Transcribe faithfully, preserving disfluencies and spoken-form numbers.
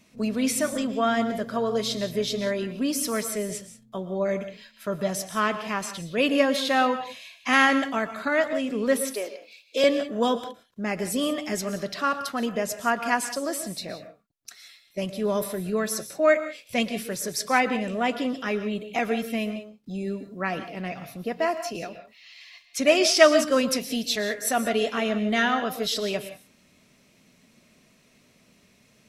We recently won the Coalition of Visionary Resources Award for Best Podcast and Radio Show, and are currently listed in Whoop magazine as one of the top twenty best podcasts to listen to. Thank you all for your support. Thank you for subscribing and liking. I read everything you write, and I often get back to you. Today's show is going to feature somebody I am now officially a